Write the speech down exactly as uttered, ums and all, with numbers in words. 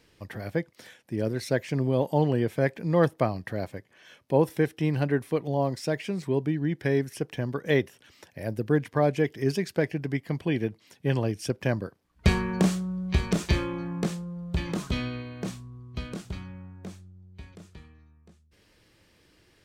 traffic. The other section will only affect northbound traffic. Both fifteen hundred foot long sections will be repaved September eighth, and the bridge project is expected to be completed in late September.